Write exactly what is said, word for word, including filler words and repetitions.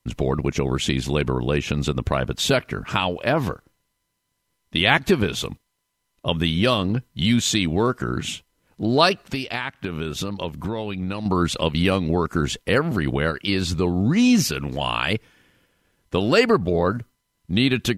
Board, which oversees labor relations in the private sector. However, the activism of the young U C workers, like the activism of growing numbers of young workers everywhere, is the reason why the Labor Board needed to